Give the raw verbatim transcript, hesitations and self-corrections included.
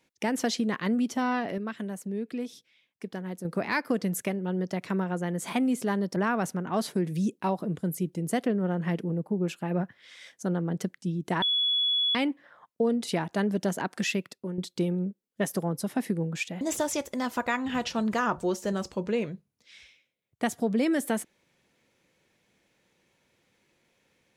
Ganz verschiedene Anbieter äh, machen das möglich. Es gibt dann halt so einen Q R-Code, den scannt man mit der Kamera seines Handys, landet da, was man ausfüllt, wie auch im Prinzip den Zettel, nur dann halt ohne Kugelschreiber, sondern man tippt die Daten ein und ja, dann wird das abgeschickt und dem Restaurant zur Verfügung gestellt. Wenn es das jetzt in der Vergangenheit schon gab, wo ist denn das Problem? Das Problem ist, dass